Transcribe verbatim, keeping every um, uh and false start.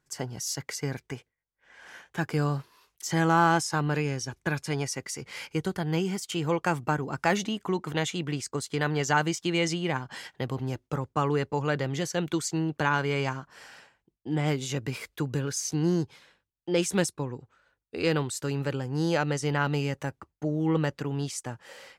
Ceně sexy rty. Tak jo, celá Summer je zatraceně sexy. Je to ta nejhezčí holka v baru a každý kluk v naší blízkosti na mě závistivě zírá, nebo mě propaluje pohledem, že jsem tu s ní právě já. Ne, že bych tu byl s ní. Nejsme spolu. Jenom stojím vedle ní a mezi námi je tak půl metru místa.